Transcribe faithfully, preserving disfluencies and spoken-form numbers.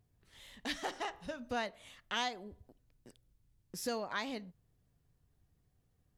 But I, so I had